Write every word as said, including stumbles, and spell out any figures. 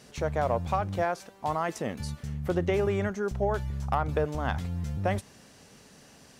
Check out our podcast on iTunes. For the Daily Energy Report, I'm Ben Lack. Thanks.